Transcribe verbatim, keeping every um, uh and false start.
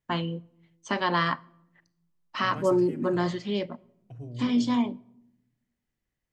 ไปสักการะพระบนบนดอยสุเทพบนดอยสุเทพอ่ะโอ้โหใช่ใช่